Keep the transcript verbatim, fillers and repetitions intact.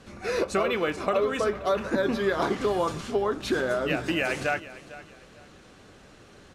So anyways, part of the reason... like, I'm edgy, I go on four chan. Yeah, yeah, exactly. Yeah, exactly.